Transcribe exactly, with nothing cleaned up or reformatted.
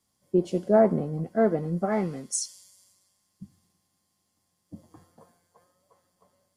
Featured gardening in urban environments.